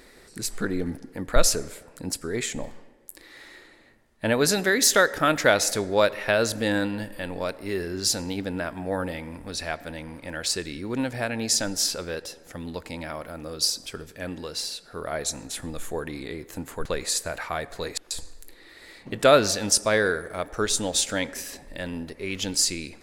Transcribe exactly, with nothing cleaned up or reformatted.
This is pretty im- impressive, inspirational. And it was in very stark contrast to what has been and what is, and even that morning was happening in our city. You wouldn't have had any sense of it from looking out on those sort of endless horizons from the forty-eighth and fourth place, that high place. It does inspire uh, personal strength and agency